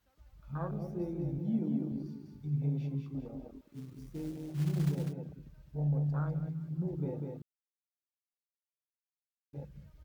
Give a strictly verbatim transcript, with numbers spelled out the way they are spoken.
How to say news in Haitian Creole? You will say nouvelle. One more time, nouvelle.